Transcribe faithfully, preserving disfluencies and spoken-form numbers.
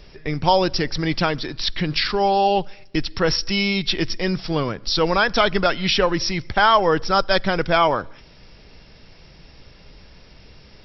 in politics, many times it's control, it's prestige, it's influence. So when I'm talking about you shall receive power, it's not that kind of power.